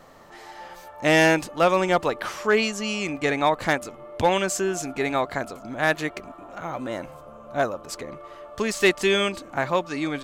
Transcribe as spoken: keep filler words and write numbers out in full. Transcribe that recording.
And leveling up like crazy and getting all kinds of bonuses and getting all kinds of magic. And, oh man, I love this game. Please stay tuned. I hope that you enjoy.